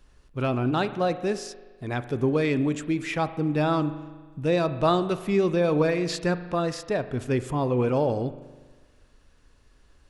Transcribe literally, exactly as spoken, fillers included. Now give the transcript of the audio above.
But on a night like this, and after the way in which we've shot them down, they are bound to feel their way step by step if they follow at all.